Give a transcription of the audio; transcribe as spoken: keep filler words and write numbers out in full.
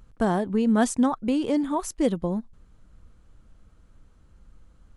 but we must not be inhospitable.